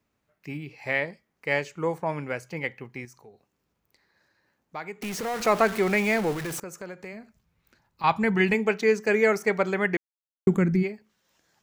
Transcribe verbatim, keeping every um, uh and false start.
है cash flow from investing activities को। बाकी तीसरा और चौथा क्यों नहीं है वो भी डिस्कस कर लेते हैं। आपने बिल्डिंग परचेज करी है और उसके बदले में डिविडेंड कर दिए,